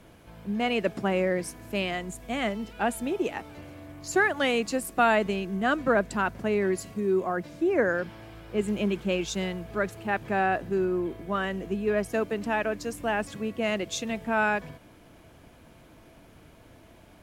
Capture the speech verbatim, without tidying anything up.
many of the players, fans, and us media. Certainly, just by the number of top players who are here is an indication. Brooks Koepka, who won the U S Open title just last weekend at Shinnecock,